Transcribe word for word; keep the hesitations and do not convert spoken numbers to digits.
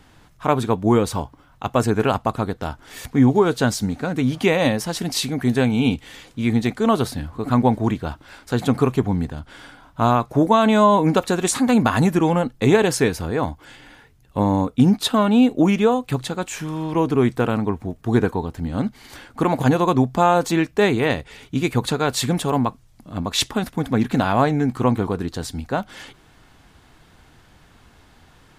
할아버지가 모여서 아빠 세대를 압박하겠다. 뭐 요거였지 않습니까? 근데 이게 사실은 지금 굉장히 이게 굉장히 끊어졌어요. 그 강광고리가 사실 좀 그렇게 봅니다. 아, 고관여 응답자들이 상당히 많이 들어오는 에이알에스에서요. 어, 인천이 오히려 격차가 줄어들어 있다라는 걸 보, 보게 될 것 같으면 그러면 관여도가 높아질 때에 이게 격차가 지금처럼 막, 막 십 퍼센트 포인트 막 이렇게 나와 있는 그런 결과들 있지 않습니까?